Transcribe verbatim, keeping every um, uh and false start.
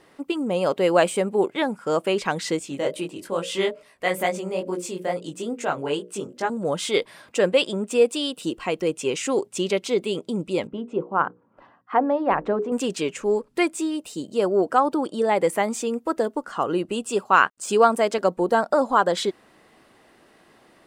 并没有对外宣布任何非常时期的具体措施，但三星内部气氛已经转为紧张模式，准备迎接记忆体派对结束，急着制定应变 B 计划。韩媒亚洲经济指出，对记忆体业务高度依赖的三星不得不考虑 B 计划，期望在这个不断恶化的市